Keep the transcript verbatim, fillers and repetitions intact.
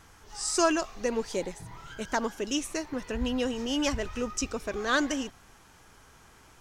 solo de mujeres. Estamos felices, nuestros niños y niñas del Club Chico Fernández y